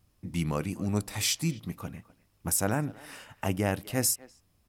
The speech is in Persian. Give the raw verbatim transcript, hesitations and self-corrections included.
بیماری اونو تشدید میکنه. مثلا اگر کس